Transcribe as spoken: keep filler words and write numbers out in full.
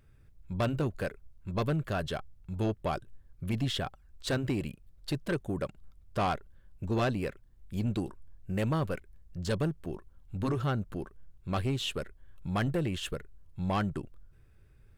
பந்தவ்கர், பவன்காஜா, போபால், விதிஷா, சந்தேரி, சித்ரகூடம், தார், குவாலியர், இந்தூர், நெமாவர், ஜபல்பூர், புர்ஹான்பூர், மகேஷ்வர், மண்டலேஸ்வர், மாண்டு.